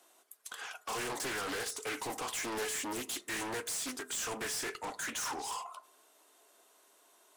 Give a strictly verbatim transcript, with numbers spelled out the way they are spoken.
Orientée vers l'est, elle comporte une nef unique et une abside surbaissée en cul-de-four.